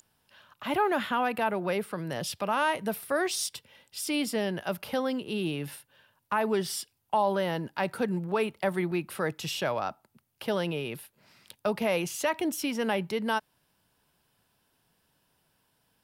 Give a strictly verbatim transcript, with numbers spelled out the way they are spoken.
I don't know how I got away from this, but I the first season of Killing Eve, I was all in. I couldn't wait every week for it to show up. Killing Eve. Okay, second season, I did not